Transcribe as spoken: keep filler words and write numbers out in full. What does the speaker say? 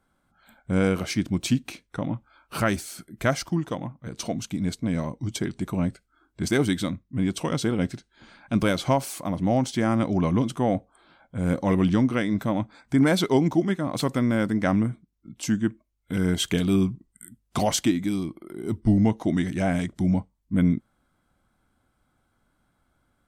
Uh, Rashid Mutik kommer. Raif Kashkul kommer, og jeg tror måske næsten, at jeg har udtalt det korrekt. Det staves ikke sådan, men jeg tror, jeg sagde det rigtigt. Andreas Hoff, Anders Morgenstjerne, Olav Lundsgaard, uh, Oliver Ljunggren kommer. Det er en masse unge komikere, og så den, uh, den gamle, tykke, uh, skaldede, gråskæggede uh, boomer-komiker. Jeg er ikke boomer, men